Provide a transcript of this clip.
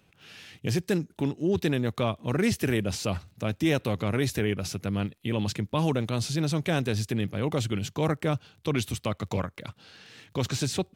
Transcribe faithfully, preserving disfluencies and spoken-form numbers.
Ja sitten kun uutinen, joka on ristiriidassa, tai tieto, joka on ristiriidassa tämän Elon Muskin pahuuden kanssa, siinä se on käänteisesti niin päin. Julkaisukynnys korkea, todistustaakka korkea. Koska se